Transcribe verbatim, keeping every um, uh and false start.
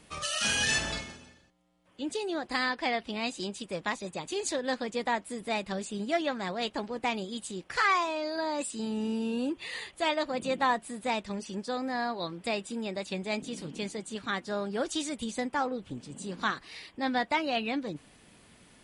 迎接你我他，快乐平安行，七嘴八舌讲清楚，乐活街道自在同行，悠悠美味同步带你一起快乐行。在乐活街道自在同行中呢，我们在今年的前瞻基础建设计划中，尤其是提升道路品质计划，那么当然人本